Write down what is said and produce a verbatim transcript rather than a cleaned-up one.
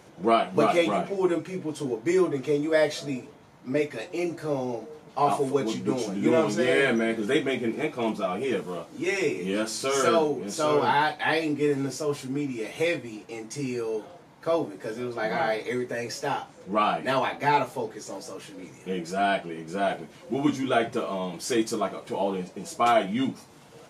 Right, but right, can right. you pull them people to a building? Can you actually make an income off of what, what you're doing? What you, you know what I'm saying? Yeah, man, because they making incomes out here, bro. Yeah. Yes, sir. So, yes, so sir. I, I ain't get into social media heavy until COVID, because it was like, right. all right, everything stopped. Right. Now I gotta focus on social media. Exactly, exactly. What would you like to um say to like to all the inspired youth